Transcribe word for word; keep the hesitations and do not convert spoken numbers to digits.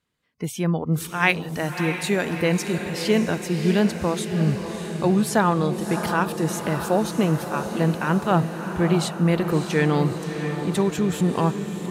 Det siger Morten Frejl, der er direktør i Danske Patienter til Jyllandsposten, og udsagnet det bekræftes af forskning fra blandt andre British Medical Journal. I to tusind og